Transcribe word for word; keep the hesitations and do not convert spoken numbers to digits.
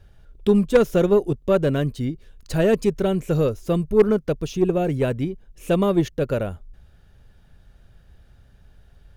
तुमच्या सर्व उत्पादनांची छायाचित्रांसह संपूर्ण तपशीलवार यादी समाविष्ट करा.